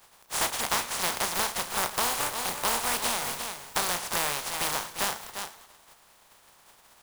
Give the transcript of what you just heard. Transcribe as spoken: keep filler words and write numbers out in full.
Such an accident is not to occur over and over again unless married to be locked up.